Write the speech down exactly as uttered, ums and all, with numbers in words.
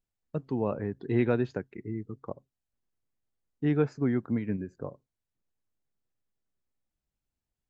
あとは、えっと、映画でしたっけ？映画か。映画すごいよく見るんですか？